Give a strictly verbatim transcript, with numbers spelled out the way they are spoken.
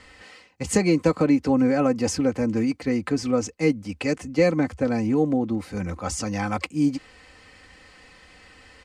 Egy szegény takarítónő eladja születendő ikrei közül az egyiket gyermektelen, jómódú főnökasszonyának, így